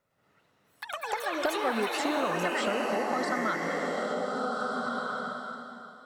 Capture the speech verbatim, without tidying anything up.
今個月豬籠入水好開心啊！